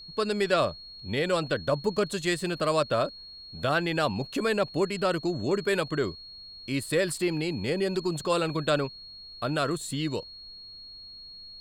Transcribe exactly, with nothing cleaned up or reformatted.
ఒప్పందం మీద నేను అంత డబ్బు ఖర్చు చేసిన తర్వాత దాన్ని నా ముఖ్యమైన పోటీదారుకు ఓడిపోయినప్పుడు ఈ సేల్స్ టీమ్ని నేను ఎందుకు ఉంచుకోవాలనుకుంటాను? అన్నారు సీఈఓ.